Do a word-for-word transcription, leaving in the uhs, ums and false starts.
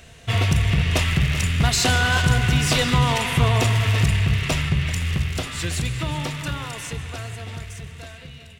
Machin, un dixième enfant. Je suis content, c'est pas à moi que c'est arrivé.